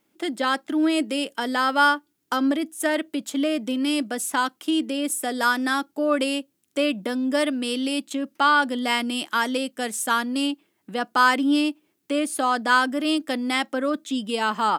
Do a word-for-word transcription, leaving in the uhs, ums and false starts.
तीर्थजात्तरूएं दे अलावा अमृतसर पिछले दिनें बसाखी दे सलाना घोड़े ते डंगर मेले च भाग लैने आह्‌ले करसानें, व्यापारियें ते सौदागरें कन्नै भरोची गेआ हा।